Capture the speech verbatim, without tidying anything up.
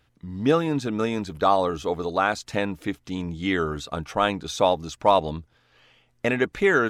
millions and millions of dollars over the last ten, fifteen years on trying to solve this problem, and it appears